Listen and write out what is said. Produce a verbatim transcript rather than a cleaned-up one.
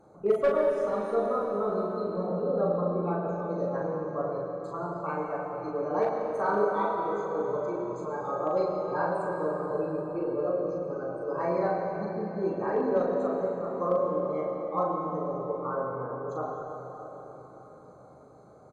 यसपटक संसदमा पुनर्नियुक्ति नहुने र मन्त्रीबाट समेत धानिनु पर्ने छनक पारेका प्रतिरोधलाई चालु आठ वर्षको बजेट घोषणा अगावै राजस्व दरमा गरिने फेर बदलको सिर्जना चुहाएर विद्युतीय गाडी र चक्लेटमा करोडौं रुपियाँ अनियमितता गरेको आरोप लागेको छ।